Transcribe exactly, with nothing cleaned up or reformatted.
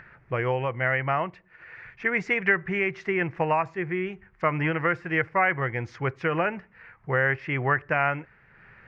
Loyola Marymount. She received her P H D in philosophy from the University of Freiburg in Switzerland, where she worked on